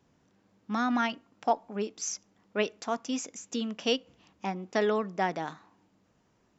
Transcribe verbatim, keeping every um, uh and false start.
Marmite Pork Ribs red tortoise steamed cake and Telur Dadah